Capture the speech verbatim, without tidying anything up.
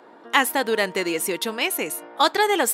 hasta durante dieciocho meses. Otro de los